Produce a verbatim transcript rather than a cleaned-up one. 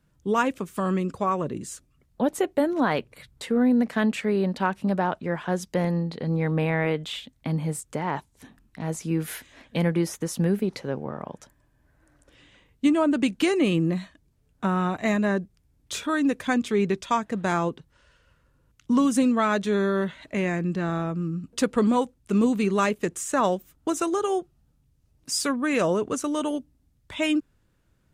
life-affirming qualities. What's it been like touring the country and talking about your husband and your marriage and his death as you've introduced this movie to the world? You know, in the beginning, uh, Anna, touring the country to talk about losing Roger and um, to promote the movie Life itself was a little surreal. It was a little painful.